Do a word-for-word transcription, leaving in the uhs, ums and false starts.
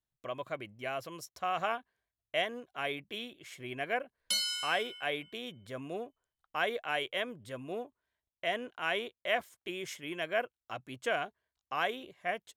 प्रमुखविद्यासंस्थाः N I T Srinagar, I I T Jammu, I I am Jammu, N I F T Srinagar अपि च I H